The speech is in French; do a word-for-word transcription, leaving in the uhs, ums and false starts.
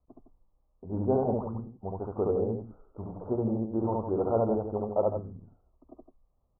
J'ai bien compris, mon cher collègue, que vous craignez d'éventuelles radiations abusives.